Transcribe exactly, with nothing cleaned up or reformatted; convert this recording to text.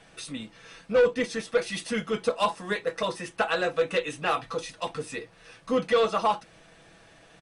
me. No disrespect, she's too good to offer it. The closest that I'll ever get is now because she's opposite. Good girls are hot.